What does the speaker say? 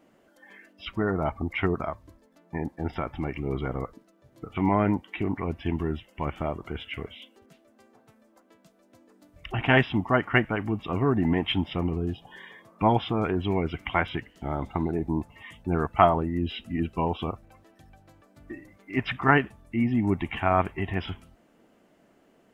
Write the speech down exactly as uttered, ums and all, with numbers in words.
square it up and true it up and, and start to make lures out of it. But for mine, kiln-dried timber is by far the best choice. Okay, some great crankbait woods. I've already mentioned some of these. Balsa is always a classic. Um, I mean, even you know, Rapala use, use balsa. It's a great, easy wood to carve. It has a